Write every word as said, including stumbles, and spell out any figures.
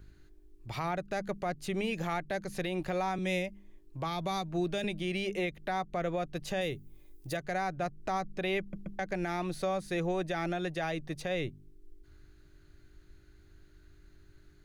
भारतक पच्छिमी घाटक श्रृङ्खलामे बाबा बुदन गिरि एकटा पर्वत छै जकरा दत्तात्रेय पर्वतक नामसँ सेहो जानल जाइत छै।